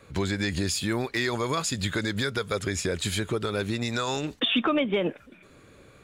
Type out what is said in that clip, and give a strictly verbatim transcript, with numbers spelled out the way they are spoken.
poser des questions et on va voir si tu connais bien ta Patricia. Tu fais quoi dans la vie, Ninon ? Je suis comédienne.